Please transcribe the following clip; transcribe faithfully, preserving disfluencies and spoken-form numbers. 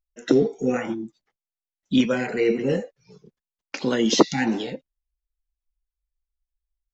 Rector l'any i va rebre la Hispània.